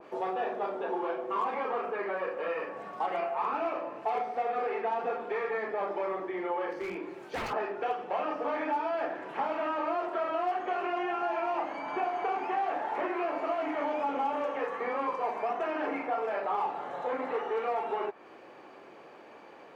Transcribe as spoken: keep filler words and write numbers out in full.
फतेह करते हुए आगे बढ़ते गए थे। अगर आरब और सदर इजाजत दे दे तो अकबरुद्दीन ओवैसी चाहे दस बरस लग जाए हैदराबाद को लौट कर नहीं आएगा जब तक के हिंदुस्तान के मुसलमानों के दिलों को फतेह नहीं कर लेता, उनके दिलों को